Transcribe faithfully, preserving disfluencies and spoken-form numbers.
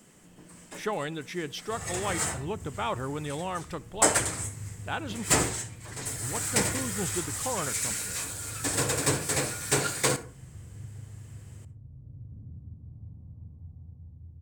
showing that she had struck a light and looked about her when the alarm took place. That is important. What conclusions did the coroner come to?